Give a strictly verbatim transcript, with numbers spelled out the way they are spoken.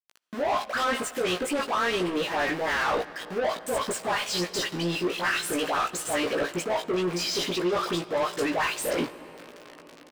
What kinds of things, because you're buying me home now, what sort of questions should we be asking about sustainability? What things should we be looking for to invest in?